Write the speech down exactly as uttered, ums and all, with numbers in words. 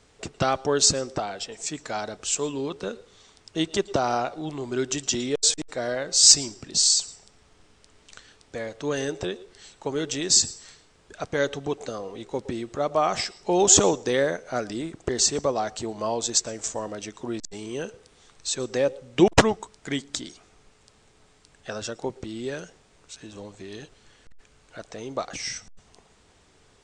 que está a porcentagem ficar absoluta e que está o número de dias ficar simples. Aperto o Enter, como eu disse, aperto o botão e copio para baixo, ou se eu der ali, perceba lá que o mouse está em forma de cruzinha, se eu der duplo clique, ela já copia, vocês vão ver, até embaixo.